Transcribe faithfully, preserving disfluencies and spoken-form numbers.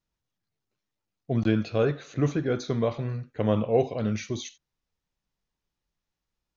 Um den Teig fluffiger zu machen, kann man auch einen Schuss